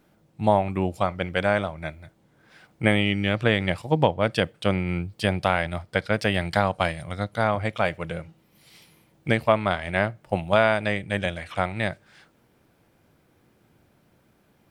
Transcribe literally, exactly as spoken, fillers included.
มองดูความเป็นไปได้เหล่านั้นนะในเนื้อเพลงเนี่ยเขาก็บอกว่าเจ็บจนเจียนตายเนาะแต่ก็จะยังก้าวไปแล้วก็ก้าวให้ไกลกว่าเดิมในความหมายนะผมว่าในในหลายๆครั้งเนี่ย